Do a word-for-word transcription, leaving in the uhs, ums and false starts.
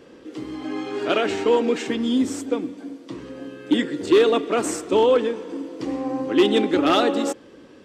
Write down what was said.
Хорошо машинистам, их дело простое, в Ленинграде